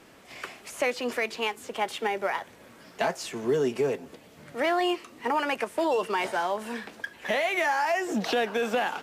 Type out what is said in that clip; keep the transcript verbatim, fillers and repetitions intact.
Searching for a chance to catch my breath. That's really good. Really? I don't want to make a fool of myself. Hey, guys, check this out.